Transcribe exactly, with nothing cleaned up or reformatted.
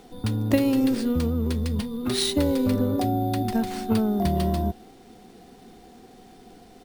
Tens o cheiro da flor.